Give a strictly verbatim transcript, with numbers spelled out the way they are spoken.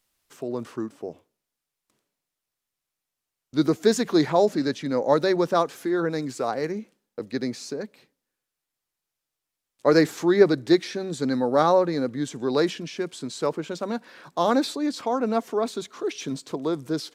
full and fruitful? Do the physically healthy that you know, are they without fear and anxiety of getting sick? Are they free of addictions and immorality and abusive relationships and selfishness? I mean, honestly, it's hard enough for us as Christians to live this